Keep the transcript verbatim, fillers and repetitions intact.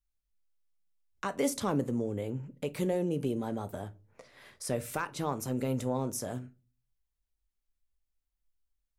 At this time of the morning, it can only be my mother, so fat chance I'm going to answer.